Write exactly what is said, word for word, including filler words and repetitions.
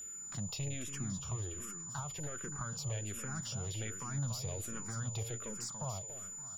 continues to improve, aftermarket parts manufacturers may find themselves in a very difficult spot